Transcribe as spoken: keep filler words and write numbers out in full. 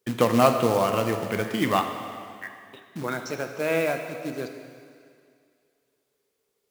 Bentornato a Radio Cooperativa. Buonasera a te e a tutti gli ascoltatori.